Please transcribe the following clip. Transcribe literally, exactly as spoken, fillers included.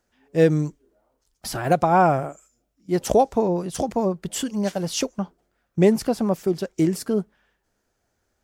Øhm, så er der bare, jeg tror på, jeg tror på betydningen af relationer. Mennesker, som har følt sig elsket,